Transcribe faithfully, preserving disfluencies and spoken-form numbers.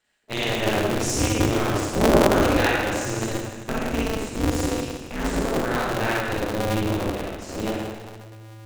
And uh, we see John's forward guidance, but I think it's usage as a word out of that that will be known. So yeah.